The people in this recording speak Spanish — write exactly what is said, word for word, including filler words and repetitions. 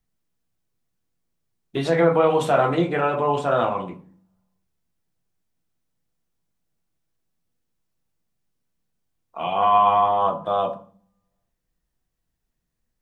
Piensa que me puede gustar a mí, que no le puede gustar a la Bambi. Ah, tap.